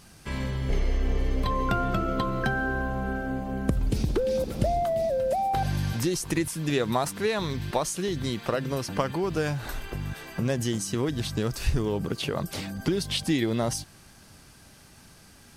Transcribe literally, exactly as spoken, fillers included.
десять тридцать два в Москве. Последний прогноз погоды на день сегодняшний от Фила Обручева. Плюс четыре у нас